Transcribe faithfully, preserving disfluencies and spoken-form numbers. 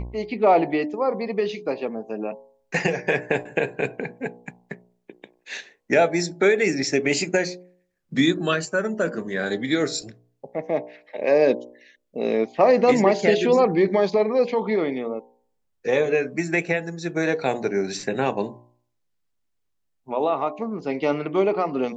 Ligde iki galibiyeti var. Biri Beşiktaş'a mesela. Ya biz böyleyiz işte. Beşiktaş büyük maçların takımı yani biliyorsun. Evet. Ee, sahiden Biz de maç kendimizi seçiyorlar. Büyük maçlarda da çok iyi oynuyorlar. evet, evet, biz de kendimizi böyle kandırıyoruz işte ne yapalım? Vallahi haklısın, sen kendini böyle kandırıyorsun.